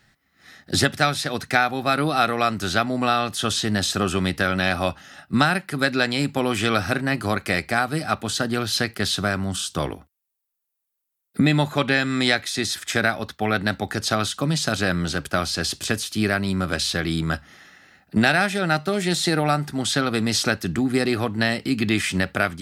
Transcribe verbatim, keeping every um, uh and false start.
Zeptal se od kávovaru a Roland zamumlal cosi nesrozumitelného. Mark vedle něj položil hrnek horké kávy a posadil se ke svému stolu. Mimochodem, jak jsi včera odpoledne pokecal s komisařem, zeptal se s předstíraným veselím. Narážel na to, že si Roland musel vymyslet důvěryhodné, i když nepravdivé